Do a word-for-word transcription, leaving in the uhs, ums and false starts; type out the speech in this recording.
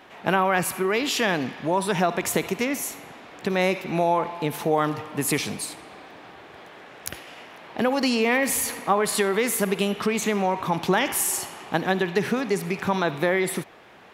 And our aspiration was to help executives to make more informed decisions. And over the years, our service has become increasingly more complex, and under the hood, it's become a very